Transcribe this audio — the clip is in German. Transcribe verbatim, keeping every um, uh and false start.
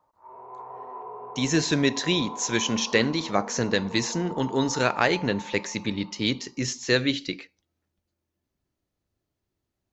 Diese Symmetrie zwischen ständig wachsendem Wissen und unserer eigenen Flexibilität ist sehr wichtig.